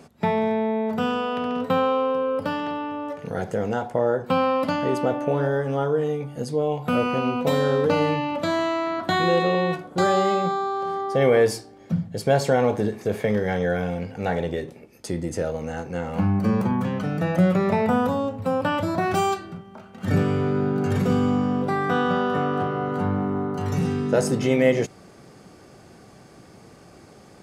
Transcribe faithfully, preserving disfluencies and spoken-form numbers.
Right there on that part. I use my pointer and my ring as well. Open, pointer, ring, middle, ring. So anyways, just mess around with the, the fingering on your own. I'm not gonna get too detailed on that now. That's the G major.